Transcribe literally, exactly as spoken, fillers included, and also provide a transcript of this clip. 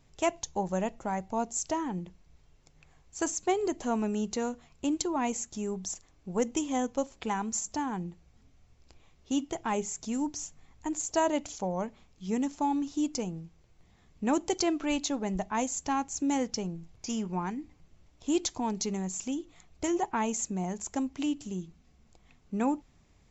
kept over a tripod stand. Suspend the thermometer into ice cubes with the help of clamp stand. Heat the ice cubes and stir it for uniform heating. Note the temperature when the ice starts melting. T one. Heat continuously till the ice melts completely. Note